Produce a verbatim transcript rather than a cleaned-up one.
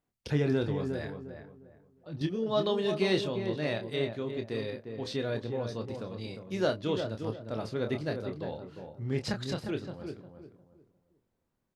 対やりたいと思いますね。自分はノミニケーションのね、影響を受けて教えられてものを育ってきたのに、いざ上司になったらそれができないとなると、めちゃくちゃストレスだと思いますよ。